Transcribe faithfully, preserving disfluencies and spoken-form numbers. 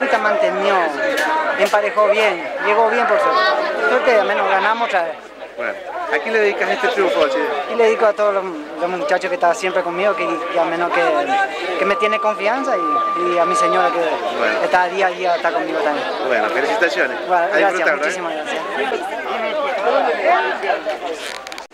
Ahorita mantenió, emparejó bien, llegó bien por suerte. Suerte, al menos ganamos otra vez. Bueno, ¿a quién le dedicas este triunfo, Chile? Y le dedico a todos los, los muchachos que están siempre conmigo, que, que al menos que, que me tiene confianza, y, y a mi señora que bueno. está día a día está conmigo también. Bueno, felicitaciones. Bueno, gracias, muchísimas ¿eh? gracias.